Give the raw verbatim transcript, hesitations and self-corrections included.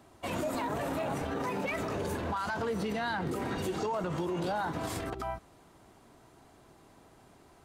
Mana kelincinya? Itu ada burungnya.